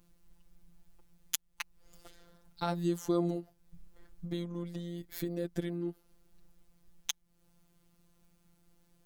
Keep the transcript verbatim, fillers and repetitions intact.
Aviefue mu biluli fenêtre nu.